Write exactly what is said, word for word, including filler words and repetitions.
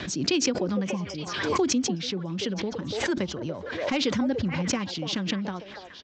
这些活动的价值不仅仅是王室的拨款四倍左右，还使他们的品牌价值上升到